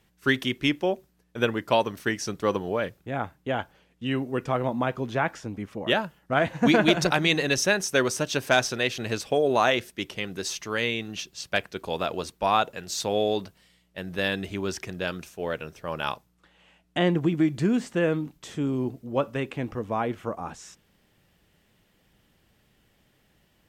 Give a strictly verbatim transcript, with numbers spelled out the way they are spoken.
freaky people, and then we call them freaks and throw them away. Yeah, yeah. You were talking about Michael Jackson before. Yeah. Right? we, we t- I mean, in a sense, there was such a fascination. His whole life became this strange spectacle that was bought and sold, and then he was condemned for it and thrown out. And we reduce them to what they can provide for us.